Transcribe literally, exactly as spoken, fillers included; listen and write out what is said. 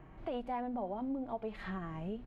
แต่อีแจมันบอกว่ามึงเอาไปขาย